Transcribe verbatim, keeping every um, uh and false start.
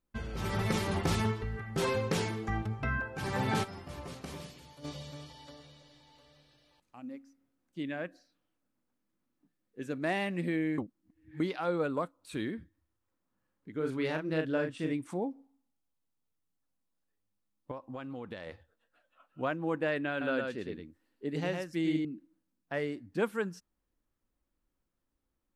Our next keynote is a man who we owe a lot to because we haven't had load shedding for well, one more day. One more day, no, no load, load shedding. shedding. It, it has, has been, been a difference